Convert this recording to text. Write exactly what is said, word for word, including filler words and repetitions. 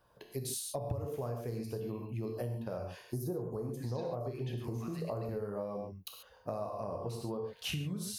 It's a butterfly phase that you'll you'll enter. Is there a way to know? Are there indications? Are there um, uh, uh, what's the word? Cues